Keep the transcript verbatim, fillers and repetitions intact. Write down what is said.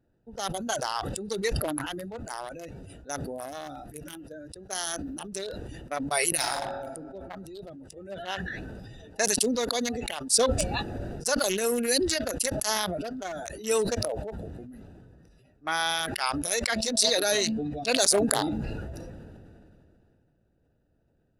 Chúng ta vẫn là đảo, chúng tôi biết còn hai mươi mốt đảo ở đây là của Việt Nam chúng ta nắm giữ, và bảy đảo Trung Quốc nắm giữ và một số nước khác. Thế thì chúng tôi có những cái cảm xúc rất là lưu luyến, rất là thiết tha và rất là yêu cái tổ quốc của mình, mà cảm thấy các chiến sĩ ở đây rất là dũng cảm.